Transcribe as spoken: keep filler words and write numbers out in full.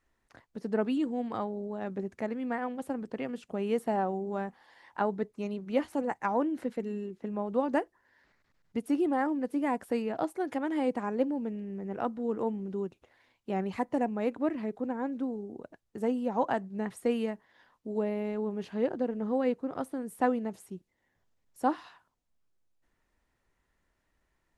بتضربيهم او بتتكلمي معاهم مثلا بطريقه مش كويسه، او او بت يعني بيحصل عنف في ال- في الموضوع ده، بتيجي معاهم نتيجه عكسيه اصلا. كمان هيتعلموا من من الاب والام دول، يعني حتى لما يكبر هيكون عنده زي عقد نفسيه، و... ومش هيقدر ان هو يكون اصلا سوي نفسي. صح.